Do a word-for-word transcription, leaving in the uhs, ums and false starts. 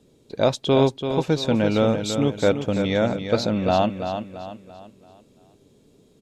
Das erste professionelle Snookerturnier, das im Nahen